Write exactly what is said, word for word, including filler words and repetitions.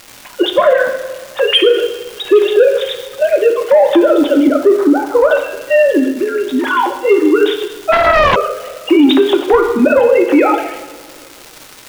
There is now a list of games that support Metal A P I.